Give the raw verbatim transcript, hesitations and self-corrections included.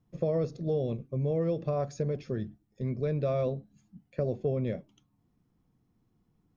Forest Lawn Memorial Park Cemetery in Glendale, California.